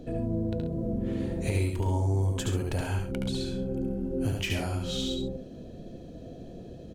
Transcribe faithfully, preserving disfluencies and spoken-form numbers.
able to adapt, adjust,